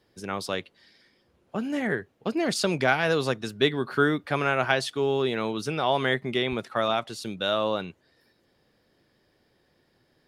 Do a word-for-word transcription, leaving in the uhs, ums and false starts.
and I was like, wasn't there wasn't there some guy that was like this big recruit coming out of high school, you know, was in the All-American game with Karlaftis and Bell, and